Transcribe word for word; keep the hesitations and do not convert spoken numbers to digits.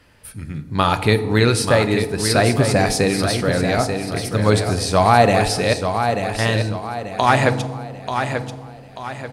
market. Real estate market. is the Real safest asset in Australia. Asset in it's Australia. the most desired asset. Desired asset. And I have, I have, I have.